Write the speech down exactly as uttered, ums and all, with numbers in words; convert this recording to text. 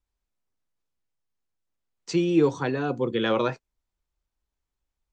Sí, ojalá, porque la verdad es